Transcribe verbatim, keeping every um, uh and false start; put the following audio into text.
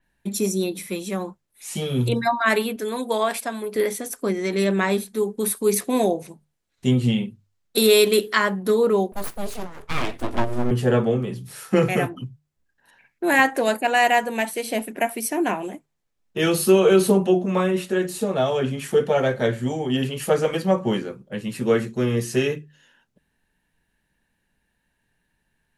Lentezinha de feijão. E Sim, meu marido não gosta muito dessas coisas. Ele é mais do cuscuz com ovo. entendi. E ele adorou o cuscuz com ovo. Ah, então provavelmente era bom mesmo. Era bom. Não é à toa que ela era do MasterChef profissional, né? Eu sou, eu sou um pouco mais tradicional. A gente foi para Aracaju e a gente faz a mesma coisa. A gente gosta de conhecer